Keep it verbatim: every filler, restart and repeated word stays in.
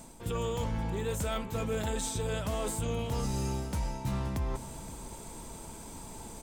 تو میرسم تا بهشت آسون.